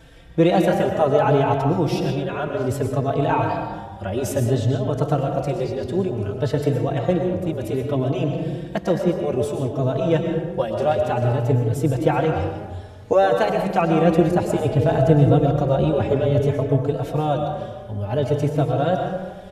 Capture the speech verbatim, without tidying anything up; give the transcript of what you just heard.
برئاسة القاضي علي عطلوش أمين عام مجلس القضاء الأعلى رئيس اللجنة، وتطرقت اللجنة لمناقشة اللوائح المنظمة لقوانين التوثيق والرسوم القضائية وإجراء التعديلات المناسبة عليها، وتهدف التعديلات لتحسين كفاءة النظام القضائي وحماية حقوق الأفراد ومعالجة الثغرات